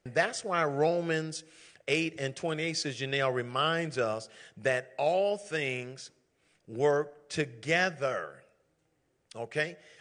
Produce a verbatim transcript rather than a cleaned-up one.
That's why Romans eight and twenty-eight, says Janelle, reminds us that all things work together. Okay?